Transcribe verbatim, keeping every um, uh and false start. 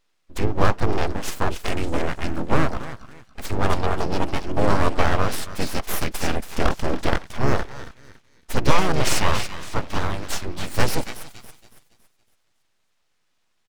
do welcome members from anywhere in the world. If you want to learn a little bit more about us, visit satanic delta dot com. Today on the show, we're going to visit